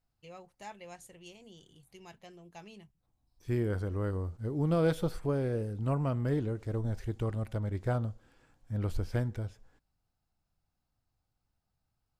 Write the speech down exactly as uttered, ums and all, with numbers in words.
le va a gustar, le va a hacer bien y, y estoy marcando un camino. Sí, desde luego. Eh, Uno de esos fue Norman Mailer, que era un escritor norteamericano en los sesenta.